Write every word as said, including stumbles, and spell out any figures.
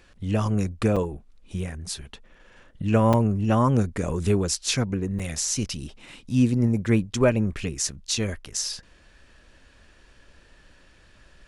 "Long ago," he answered. "Long, long ago there was trouble in their city, even in the great dwelling place of Cherkis."